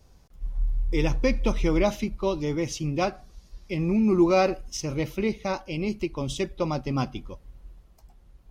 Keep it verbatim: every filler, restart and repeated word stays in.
El aspecto geográfico de vecindad en un lugar se refleja en este concepto matemático.